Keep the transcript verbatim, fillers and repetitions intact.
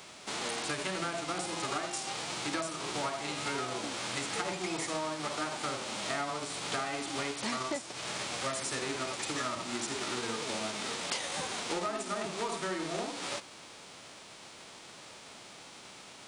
So you can imagine those sorts of rates, he doesn't require any food at all. He's capable of soaring like that for hours, days, weeks, months. Or as I said, even up to two and a half years, he didn't really require it. Although today he was very warm,